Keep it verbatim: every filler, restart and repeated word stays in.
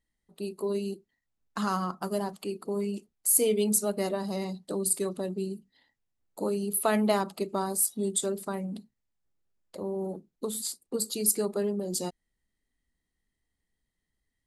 कि कोई, हाँ अगर आपकी कोई सेविंग्स वगैरह है तो उसके ऊपर भी, कोई फंड है आपके पास, म्यूचुअल फंड, तो उस उस चीज के ऊपर भी मिल जाए।